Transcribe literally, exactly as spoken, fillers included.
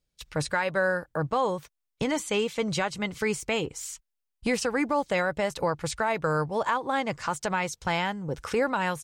prescriber, or both in a safe and judgment-free space. Your Cerebral therapist or prescriber will outline a customized plan with clear milestones